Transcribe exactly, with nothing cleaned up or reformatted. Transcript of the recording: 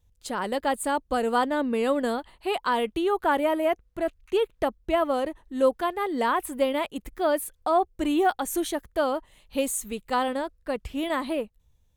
चालकाचा परवाना मिळवणं हे आर.टी.ओ. कार्यालयात प्रत्येक टप्प्यावर लोकांना लाच देण्याइतकंच अप्रिय असू शकतं हे स्वीकारणं कठीण आहे.